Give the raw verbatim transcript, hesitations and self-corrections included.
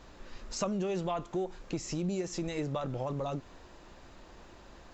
समझो इस बात को कि सीबीएसई ने इस बार बहुत बड़ा